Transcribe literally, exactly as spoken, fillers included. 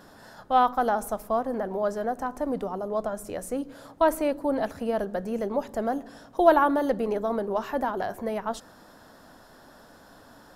وقال الصفار إن الموازنة تعتمد على الوضع السياسي، وسيكون الخيار البديل المحتمل هو العمل بنظام واحد على اثني عشر